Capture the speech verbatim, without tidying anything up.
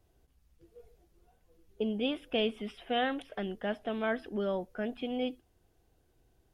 In these cases firms and customers will continue